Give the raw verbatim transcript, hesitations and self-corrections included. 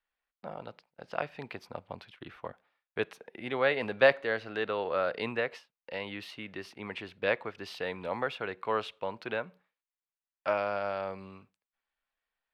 No, not that's. I think it's not one, two, three, four. But either way, in the back there's a little uh, index, and you see this images back with the same number, so they correspond to them. Um,